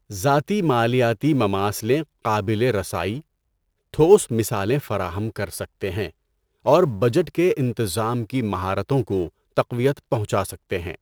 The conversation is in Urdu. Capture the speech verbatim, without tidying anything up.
ذاتی مالیاتی مماثلیں قابل رسائی، ٹھوس مثالیں فراہم کر سکتے ہیں اور بجٹ کے انتظام کی مہارتوں کو تقویت پہنچا سکتے ہیں۔